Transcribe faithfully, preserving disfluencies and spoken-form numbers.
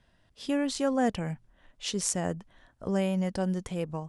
"Here is your letter," she said, laying it on the table.